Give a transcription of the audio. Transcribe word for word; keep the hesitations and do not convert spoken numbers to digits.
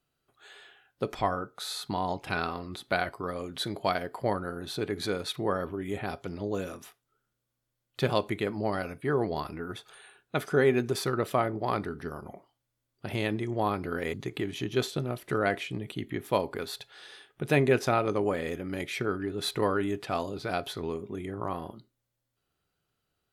the parks, small towns, back roads, and quiet corners that exist wherever you happen to live. To help you get more out of your wanders, I've created the Certified Wander Journal, a handy wander aid that gives you just enough direction to keep you focused, but then gets out of the way to make sure the story you tell is absolutely your own.